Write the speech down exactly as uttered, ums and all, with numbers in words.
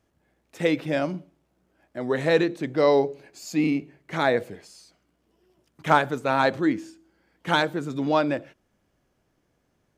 take him, and we're headed to go see Caiaphas. Caiaphas, the high priest. Caiaphas is the one that